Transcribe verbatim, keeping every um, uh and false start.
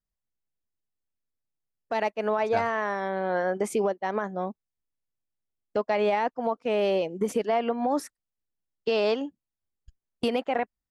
para que no Claro. haya desigualdad más, ¿no? Tocaría como que decirle a Elon Musk que él tiene que